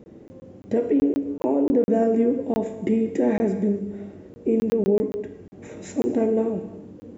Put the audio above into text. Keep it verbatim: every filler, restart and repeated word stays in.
Tapping on the value of data has been in the works for some time now.